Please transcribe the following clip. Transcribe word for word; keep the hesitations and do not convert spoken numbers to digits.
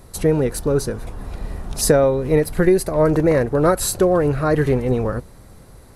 extremely explosive. So, and it's produced on demand. We're not storing hydrogen anywhere.